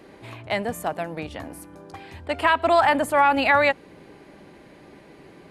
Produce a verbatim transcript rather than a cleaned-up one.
in the southern regions. The capital and the surrounding area